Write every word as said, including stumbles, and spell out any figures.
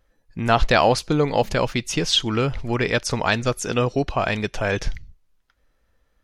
Nach der Ausbildung auf der Offiziersschule wurde er zum Einsatz in Europa eingeteilt.